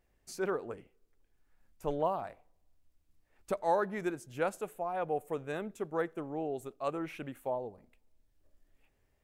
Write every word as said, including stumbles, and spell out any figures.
considerately, to lie, to argue that it's justifiable for them to break the rules that others should be following.